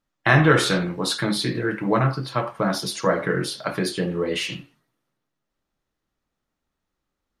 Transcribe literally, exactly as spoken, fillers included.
Anderson was considered one of the top-class strikers of his generation.